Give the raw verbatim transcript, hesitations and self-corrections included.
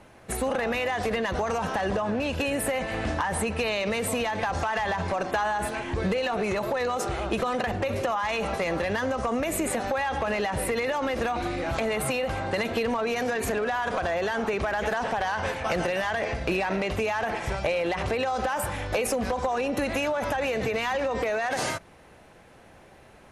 Su remera tienen acuerdo hasta el dos mil quince, así que Messi acapara las portadas de los videojuegos. Y con respecto a este, Entrenando con Messi, se juega con el acelerómetro, es decir, tenés que ir moviendo el celular para adelante y para atrás para entrenar y gambetear eh, las pelotas. Es un poco intuitivo, está bien, tiene algo que ver